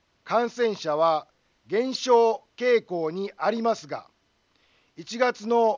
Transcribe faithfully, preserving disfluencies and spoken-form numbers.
感染者は減少傾向にありますが、いちがつの